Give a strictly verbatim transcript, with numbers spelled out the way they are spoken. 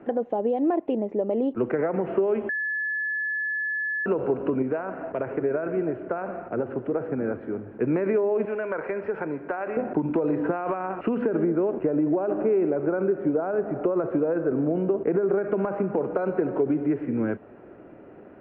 Fabián Martínez Lomelí. Lo que hagamos hoy la oportunidad para generar bienestar a las futuras generaciones. En medio hoy de una emergencia sanitaria, puntualizaba su servidor que al igual que las grandes ciudades y todas las ciudades del mundo, era el reto más importante el COVID diecinueve.